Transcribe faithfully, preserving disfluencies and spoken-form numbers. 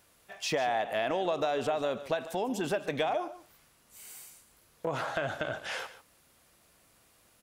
Snapchat and all of those other platforms. Is that the go?